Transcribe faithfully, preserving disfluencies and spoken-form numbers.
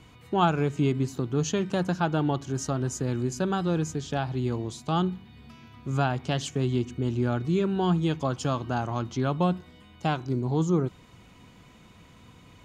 معرفی بیست و دو شرکت خدمات رسانه سرویس مدارس شهری استان و کشف یک میلیاردی ماهی قاچاق در حاجی آباد تقدیم حضور